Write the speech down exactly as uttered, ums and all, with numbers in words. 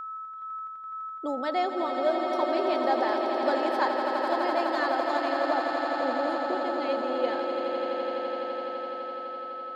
หนูไม่ได้ห่วงเรื่องเขาไม่เห็นแต่แบบบริษัทก็ไม่ได้งานแล้วตอนนี้แล้วแบบโอ้โหพูดยังไงดีอะ